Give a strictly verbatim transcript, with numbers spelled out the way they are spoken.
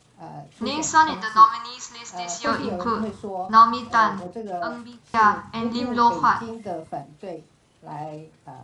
Names on in the nominees list this year include Naomi Tan, Ng Bee Kia, and Lim Loh Huat.